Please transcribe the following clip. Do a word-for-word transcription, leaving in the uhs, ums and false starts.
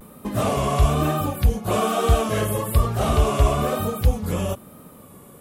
Amefufuka, amefufuka.